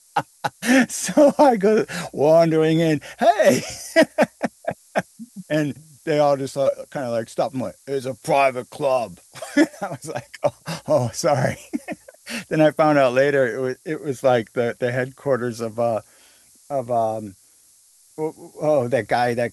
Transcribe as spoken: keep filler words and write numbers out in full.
So I go wandering in, hey, and they all just uh, kind of like stopped and went, it's a private club. I was like, oh, oh, sorry. Then I found out later it was it was like the the headquarters of uh of um oh, oh that guy that